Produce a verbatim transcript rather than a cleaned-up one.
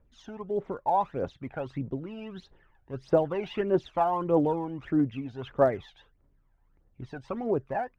suitable for office because he believes that salvation is found alone through Jesus Christ. He said, someone with that